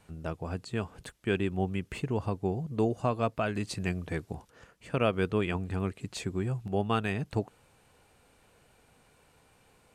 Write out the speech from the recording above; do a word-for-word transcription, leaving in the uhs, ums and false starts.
한다고 하지요. 특별히 몸이 피로하고 노화가 빨리 진행되고 혈압에도 영향을 끼치고요. 몸 안에 독